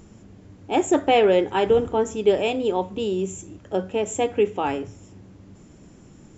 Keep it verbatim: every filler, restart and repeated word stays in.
as a parent I don't consider any of this a sacrifice